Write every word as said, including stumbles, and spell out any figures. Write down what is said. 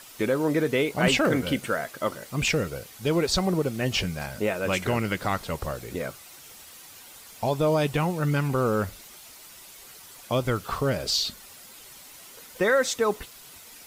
Did everyone get a date? I'm I sure couldn't keep track. Okay. I'm sure of it. They would. Someone would have mentioned that. Yeah, that's Like true. Going to the cocktail party. Yeah. Although I don't remember other Chris. There are still...